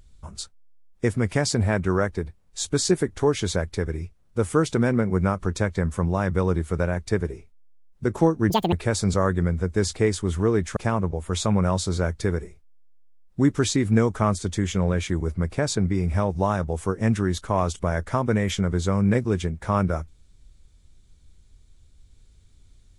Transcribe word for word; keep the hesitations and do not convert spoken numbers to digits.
If McKesson had directed specific tortious activity, the First Amendment would not protect him from liability for that activity. The court rejected McKesson's argument that this case was really tr- accountable for someone else's activity. We perceive no constitutional issue with McKesson being held liable for injuries caused by a combination of his own negligent conduct